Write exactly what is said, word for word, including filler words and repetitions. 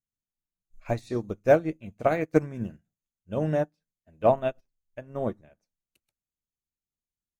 Hy sil betelje yn trije terminen: no net en dan net en noait net.